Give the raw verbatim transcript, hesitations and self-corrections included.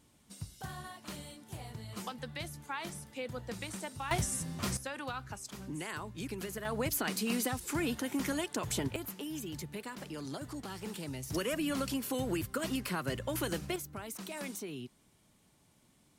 Want the best price paired with the best advice? So do our customers. Now you can visit our website to use our free click and collect option. It's easy to pick up at your local bargain chemist. Whatever you're looking for, we've got you covered, or for the best price guaranteed.